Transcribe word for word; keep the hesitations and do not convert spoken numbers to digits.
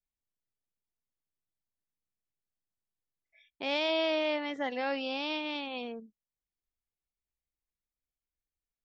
¡Eh! Me salió bien.